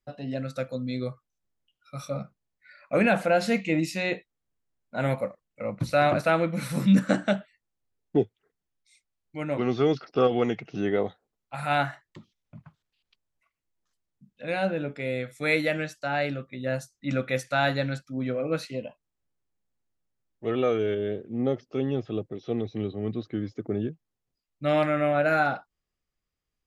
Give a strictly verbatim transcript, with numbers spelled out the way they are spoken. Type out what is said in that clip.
ya no está conmigo. Jaja. Hay una frase que dice, ah, no me acuerdo, pero pues estaba, estaba muy profunda. Bueno, Bueno, sabemos que estaba buena y que te llegaba. ajá. Era de lo que fue ya no está y lo que ya es- y lo que está ya no es tuyo, algo así era. Era la de no extrañas a la persona en los momentos que viviste con ella. No, no, no, era